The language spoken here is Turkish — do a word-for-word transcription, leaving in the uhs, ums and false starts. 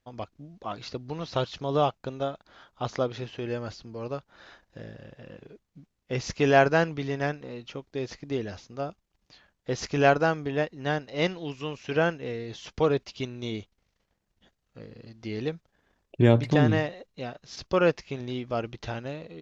Ama bak, bak işte bunun saçmalığı hakkında asla bir şey söyleyemezsin bu arada. Ee, Eskilerden bilinen, e, çok da eski değil aslında. Eskilerden bilinen en uzun süren e, spor etkinliği e, diyelim. Bir Triatlon mu? tane ya spor etkinliği var bir tane.